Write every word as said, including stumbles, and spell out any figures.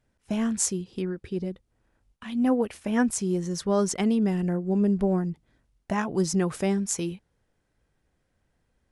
"Fancy," he repeated. "I know what fancy is as well as any man or woman born. That was no fancy."